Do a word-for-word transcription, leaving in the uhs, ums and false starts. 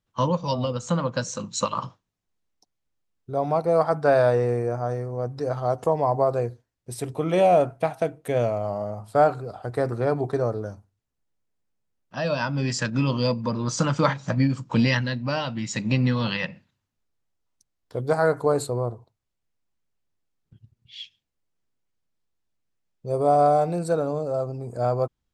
هروح والله، بس انا بكسل بصراحة. لو معاك اي حد هي- هيودي هتروح مع بعض ايوه. بس الكلية بتاعتك آه، فيها غ- حكاية غياب وكده ولا ايه؟ ايوه يا عم بيسجلوا غياب برضه، بس انا في واحد حبيبي في الكلية هناك بقى بيسجلني هو غياب. طب دي حاجة كويسة برضه. يبقى ننزل أنا و- أبقى